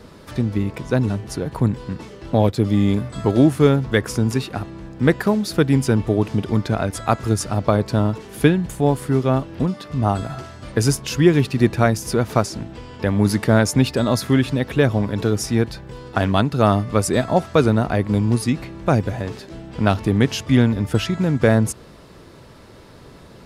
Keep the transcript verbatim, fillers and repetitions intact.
auf den Weg, sein Land zu erkunden. Orte wie Berufe wechseln sich ab. McCombs verdient sein Brot mitunter als Abrissarbeiter, Filmvorführer und Maler. Es ist schwierig, die Details zu erfassen. Der Musiker ist nicht an ausführlichen Erklärungen interessiert. Ein Mantra, was er auch bei seiner eigenen Musik beibehält. Nach dem Mitspielen in verschiedenen Bands